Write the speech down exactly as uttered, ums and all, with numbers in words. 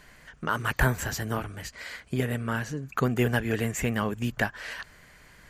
a matanzas enormes y además con, de una violencia inaudita.